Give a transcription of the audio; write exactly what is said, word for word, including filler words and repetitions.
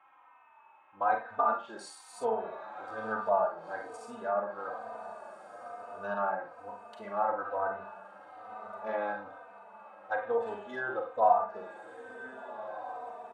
My conscious soul was in her body, and I could see out of her. And then I came out of her body, and I could also hear the thought of